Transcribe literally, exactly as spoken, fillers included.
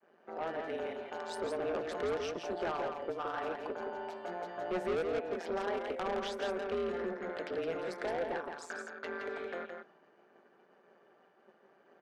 Pavadieniet slavīgs turšu jauku laiku. Ja zirneklis laiki auž savu tīklu, tad lienus gaidāms.